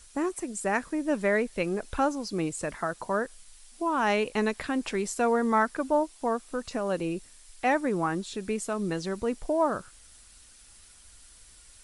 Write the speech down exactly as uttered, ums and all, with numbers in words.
That's exactly the very thing that puzzles me, said Harcourt. Why, in a country so remarkable for fertility, everyone should be so miserably poor.